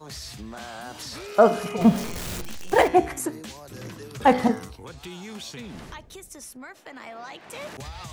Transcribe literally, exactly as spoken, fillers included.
Okay. I, I kissed a Smurf and I liked it.